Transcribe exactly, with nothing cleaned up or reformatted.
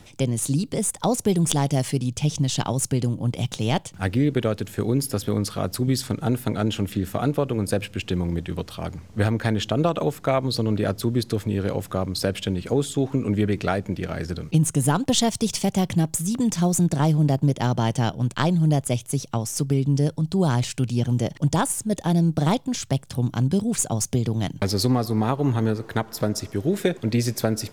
Dennis Lieb ist Ausbildungsleiter für die technische Ausbildung und erklärt: Agil bedeutet für uns, dass wir unsere Azubis von Anfang an schon viel Verantwortung und Selbstbestimmung mit übertragen. Wir haben keine Standardaufgaben, sondern die Azubis dürfen ihre Aufgaben selbstständig aussuchen und wir begleiten die Reise dann. Insgesamt beschäftigt Vetter knapp siebentausenddreihundert Mitarbeiter und hundertsechzig Auszubildende und Dualstudierende. Und das mit einem breiten Spektrum an Berufsausbildungen. Also summa summarum haben wir knapp zwanzig Berufe und diese zwanzig